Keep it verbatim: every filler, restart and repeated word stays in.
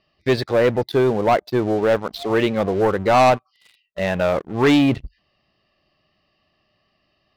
physically able to and would like to, we'll reverence the reading of the Word of God and uh, read